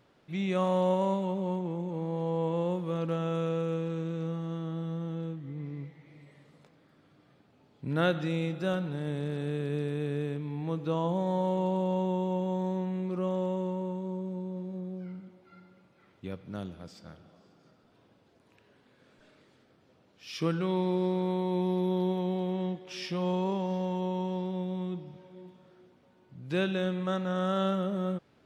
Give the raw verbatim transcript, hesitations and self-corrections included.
بیاورم. ندیدن مدام را ابن الحسن شلوغ شد دل منم